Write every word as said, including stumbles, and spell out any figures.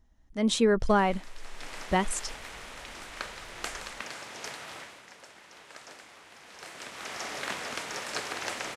Then she replied, "Best."